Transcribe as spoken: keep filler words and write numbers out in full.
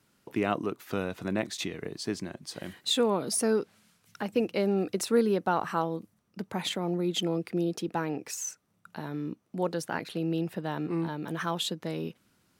the outlook for, for the next year is, isn't it? So Sure. So I think um, it's really about how the pressure on regional and community banks, um, what does that actually mean for them, mm. um, and how should they